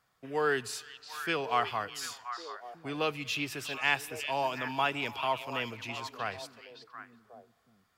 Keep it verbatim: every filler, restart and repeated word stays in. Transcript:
words fill our hearts. We love you, Jesus, and ask this all in the mighty and powerful name of Jesus Christ.